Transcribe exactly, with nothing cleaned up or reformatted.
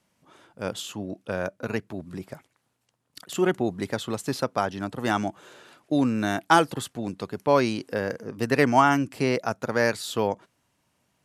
eh, su eh, Repubblica. Su Repubblica, sulla stessa pagina, troviamo un altro spunto che poi eh, vedremo anche attraverso